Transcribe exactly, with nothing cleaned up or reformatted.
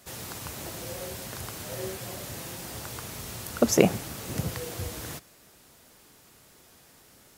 Oopsie.